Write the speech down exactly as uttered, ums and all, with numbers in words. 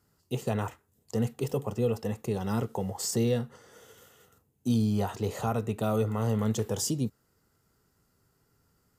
es ganar. Tenés, estos partidos los tenés que ganar como sea y alejarte cada vez más de Manchester City.